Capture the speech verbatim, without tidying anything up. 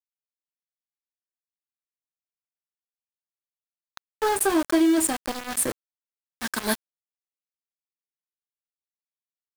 そうそう、わかります、わかります。なんかま、